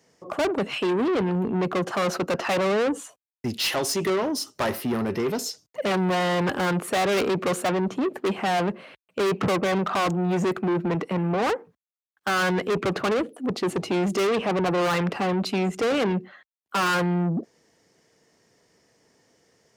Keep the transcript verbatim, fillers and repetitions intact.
Club with Haley, and Nick will tell us what the title is. The Chelsea Girls by Fiona Davis. And then on Saturday, April seventeenth, we have a program called Music, Movement, and More. On April twentieth, which is a Tuesday, we have another Rhyme Time Tuesday, and on